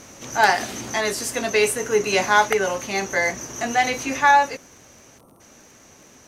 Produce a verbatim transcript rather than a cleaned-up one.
Uh, and it's just going to basically be a happy little camper. And then if you have